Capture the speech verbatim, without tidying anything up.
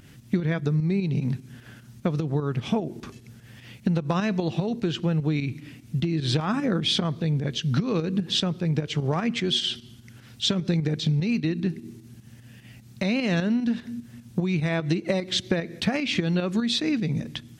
you would have the meaning of the word hope. In the Bible, hope is when we desire something that's good, something that's righteous, something that's needed, and we have the expectation of receiving it.